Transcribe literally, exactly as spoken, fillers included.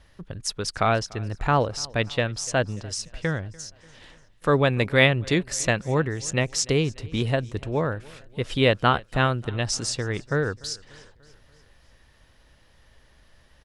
disturbance was caused in the palace by Jem's sudden disappearance. For when the Grand Duke sent orders next day to behead the dwarf, if he had not found the necessary herbs,